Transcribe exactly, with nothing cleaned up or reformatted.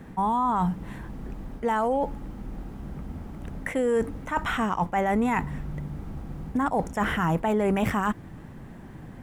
อ๋อแล้วคือถ้าผ่าออกไปแล้วเนี่ยหน้าอกจะหายไปเลยไหมคะ